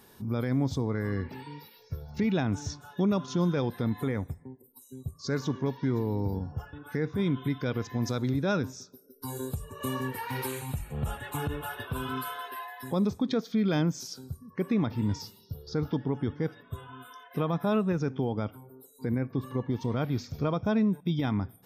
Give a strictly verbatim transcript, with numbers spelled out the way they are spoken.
Hablaremos sobre freelance, una opción de autoempleo. Ser su propio jefe implica responsabilidades. Cuando escuchas freelance, ¿qué te imaginas? Ser tu propio jefe, trabajar desde tu hogar, tener tus propios horarios, trabajar en pijama,